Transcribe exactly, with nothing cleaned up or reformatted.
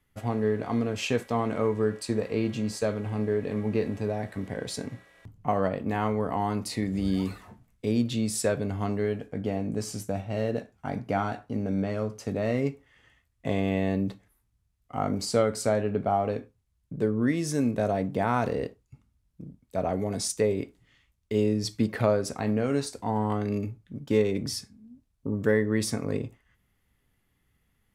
hundred. I'm going to shift on over to the A G seven hundred and we'll get into that comparison. All right, now we're on to the A G seven hundred. Again, this is the head I got in the mail today, and I'm so excited about it. The reason that I got it, that I want to state, is because I noticed on gigs very recently